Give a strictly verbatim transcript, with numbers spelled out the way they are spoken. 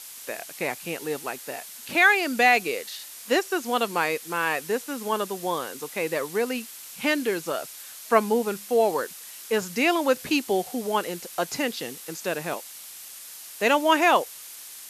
that. Okay, I can't live like that. Carrying baggage. This is one of my, my, this is one of the ones, okay, that really hinders us from moving forward, is dealing with people who want attention instead of help. They don't want help.